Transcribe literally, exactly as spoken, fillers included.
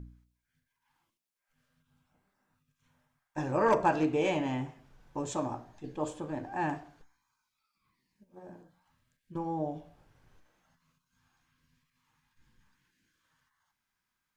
Allora lo parli bene, o insomma, piuttosto bene. Eh, no.